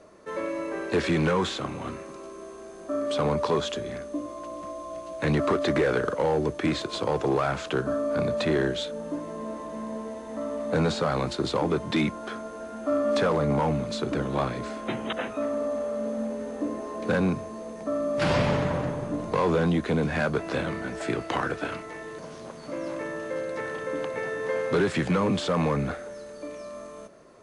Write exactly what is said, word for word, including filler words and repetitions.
If you know someone, someone close to you, and you put together all the pieces, all the laughter and the tears, and the silences, all the deep, telling moments of their life, then, well, then you can inhabit them and feel part of them. But if you've known someone